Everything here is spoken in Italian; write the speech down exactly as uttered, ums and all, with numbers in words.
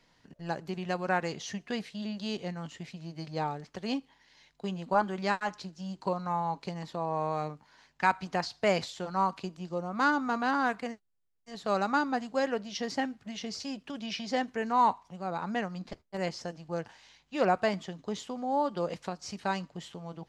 la, devi lavorare sui tuoi figli e non sui figli degli altri. Quindi quando gli altri dicono, che ne so, capita spesso, no? Che dicono mamma, ma che ne so, la mamma di quello dice sempre dice sì, tu dici sempre no. Dico, a me non mi interessa di quello. Io la penso in questo modo e fa, si fa in questo modo